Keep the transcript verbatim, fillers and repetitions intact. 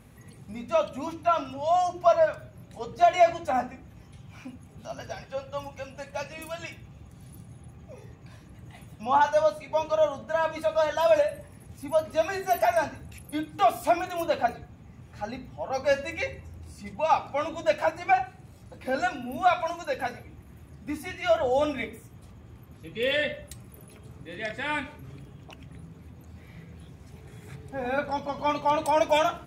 निज जूसटा मो ऊपर ओजाड़िया को चाहती तले जानिछन तो मु केम देखा जीवी बोली महादेव शिवंकर रुद्राभिषेक हैला बेले शिव जेमिति देखा जाती इटो समिति मु देखा जी खाली फरक एति कि शिव आपन को देखा जीवे खेले मु आपन को देखा जीवी this is your own risk city they reaction A cone cone cone cone cone